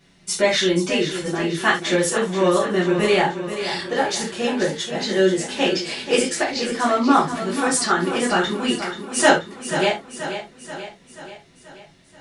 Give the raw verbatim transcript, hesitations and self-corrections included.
Special indeed for the manufacturers of royal memorabilia. The Duchess of Cambridge, better known as Kate, is expected to become a mum for the first time in about a week. So, get